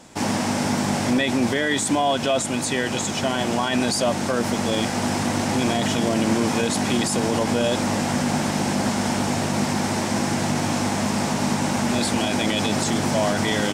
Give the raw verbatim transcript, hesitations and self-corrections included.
I'm making very small adjustments here just to try and line this up perfectly. I'm actually going to move this piece a little bit. This one I think I did too far here.